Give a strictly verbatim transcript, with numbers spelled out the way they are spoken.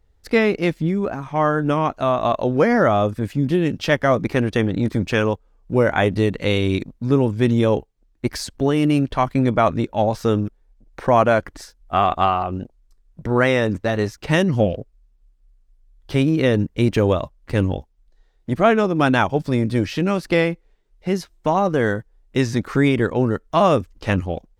Okay, if you are not uh, aware of, if you didn't check out the Kentertainment YouTube channel where I did a little video explaining, talking about the awesome product uh, um, brand that is Kenhol, K E N H O L, Kenhol. You probably know them by now. Hopefully you do. Shinosuke, his father is the creator, owner of Kenhol.